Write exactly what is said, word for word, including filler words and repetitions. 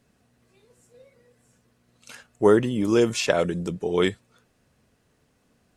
“Where do you live?” shouted the boy.